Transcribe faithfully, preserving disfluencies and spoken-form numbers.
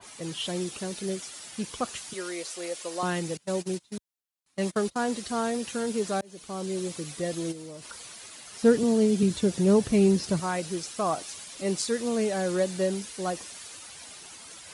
and shiny countenance, he plucked furiously at the line that held me to, and from time to time turned his eyes upon me with a deadly look. Certainly he took no pains to hide his thoughts, and certainly I read them like